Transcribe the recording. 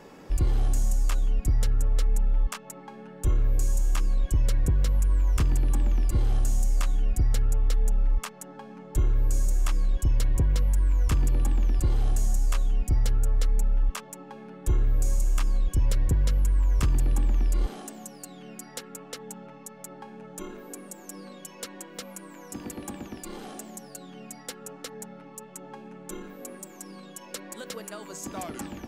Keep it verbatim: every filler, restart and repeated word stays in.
Look what Nova started.